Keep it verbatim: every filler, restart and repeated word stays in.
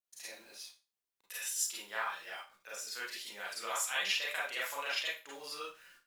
Das ist genial, ja. Das ist wirklich genial. Also, du hast einen Stecker, der von der Steckdose